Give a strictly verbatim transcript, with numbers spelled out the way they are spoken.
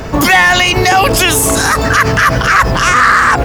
Barely noticed.